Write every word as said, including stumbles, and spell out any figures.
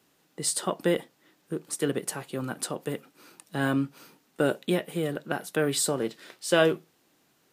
this top bit. Oops, still a bit tacky on that top bit. Um, but yeah, here, that's very solid. So